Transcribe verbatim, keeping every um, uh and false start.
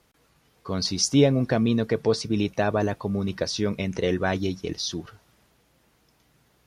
Consistía en un camino que posibilitaba la comunicación entre el valle y el sur.